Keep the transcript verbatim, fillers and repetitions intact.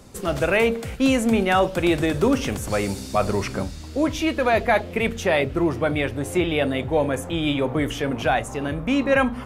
Дрейк и изменял предыдущим своим подружкам. Учитывая, как крепчает дружба между Селеной Гомес и ее бывшим Джастином Бибером,